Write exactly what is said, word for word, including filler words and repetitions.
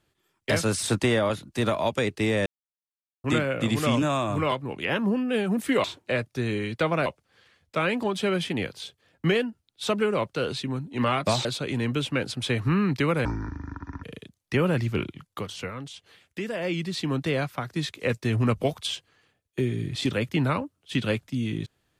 Ja. Altså, så det er også, det der opad, det er, hun er, det, det er de hun finere... Er, hun er opnået. Ja, men hun, hun fyrer at øh, der var der op. Der er ingen grund til at være generet. Men så blev det opdaget, Simon, i marts. Hva? Altså en embedsmand, som sagde, hmm, det var da, øh, det var da alligevel godt sørens. Det, der er i det, Simon, det er faktisk, at øh, hun har brugt øh, sit rigtige navn, sit rigtige